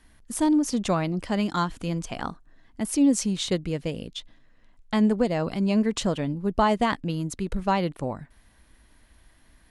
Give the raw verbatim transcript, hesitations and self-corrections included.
The son was to join in cutting off the entail, as soon as he should be of age, and the widow and younger children would by that means be provided for.